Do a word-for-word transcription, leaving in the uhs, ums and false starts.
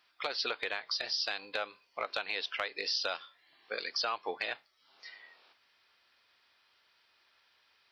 closer look at Access, and um, what I've done here is create this uh, little example here.